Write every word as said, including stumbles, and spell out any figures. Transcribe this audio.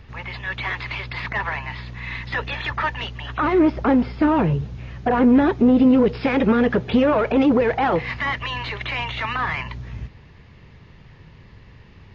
where there's no chance of his discovering us. So if you could meet me... Iris, I'm sorry, but I'm not meeting you at Santa Monica Pier or anywhere else. That means you've changed your mind.